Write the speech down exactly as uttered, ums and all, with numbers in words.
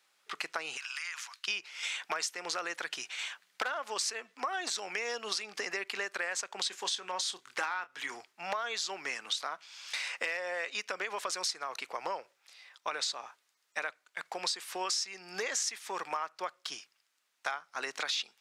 porque está em relevo aqui, mas temos a letra aqui. Para você mais ou menos entender que letra é essa, como se fosse o nosso W, mais ou menos, tá? É, e também vou fazer um sinal aqui com a mão. Olha só, era, é como se fosse nesse formato aqui, tá? A letra Shin.